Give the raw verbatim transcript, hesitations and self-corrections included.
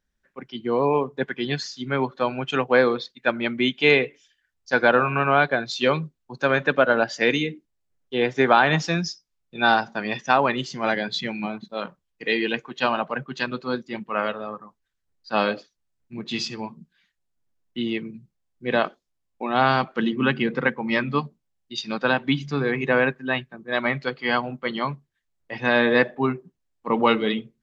porque yo de pequeño sí me gustaban mucho los juegos y también vi que sacaron una nueva canción justamente para la serie, que es de Evanescence, y nada, también estaba buenísima la canción, man, o sea, increíble, la escuchaba, me la pone escuchando todo el tiempo, la verdad, bro, ¿sabes? Muchísimo. Y mira, una película que yo te recomiendo, y si no te la has visto, debes ir a vértela instantáneamente, es que es un peñón, es la de Deadpool por Wolverine.